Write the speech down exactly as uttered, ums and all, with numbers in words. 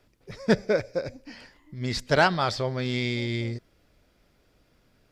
mis tramas o mi...